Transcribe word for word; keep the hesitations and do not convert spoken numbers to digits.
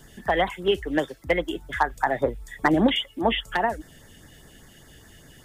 صلاحيات المجلس البلدي اتخاذ القرار هذا، معناها مش مش قرار